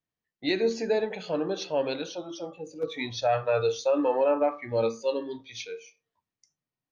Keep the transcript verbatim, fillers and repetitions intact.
یه دوستی داریم که خانومش حامله شده، چون کسی رو تو این شهر نداشتن مامانم رفت بیمارستان و موند پیشش.